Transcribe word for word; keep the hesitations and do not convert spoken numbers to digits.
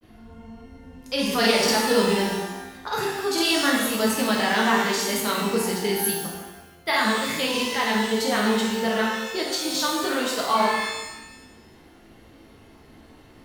ای فای عجب خدا بیاد. آخه کجای من زیباست که مادرم برداشت اسمم رو گذاشته زیبا. در مورد خیلی قلمی رو چه همونجوری دارم یا چشام درشت آب.